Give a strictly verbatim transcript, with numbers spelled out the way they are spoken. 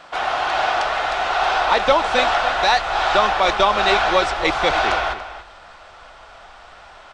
I don't think that dunk by Dominique was a fifty.